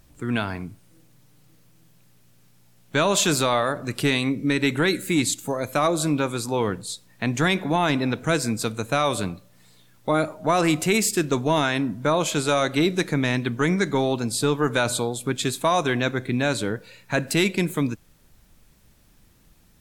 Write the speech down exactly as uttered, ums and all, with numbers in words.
through nine. Belshazzar, the king, made a great feast for a thousand of his lords, and drank wine in the presence of the thousand. While, while he tasted the wine, Belshazzar gave the command to bring the gold and silver vessels which his father Nebuchadnezzar had taken from the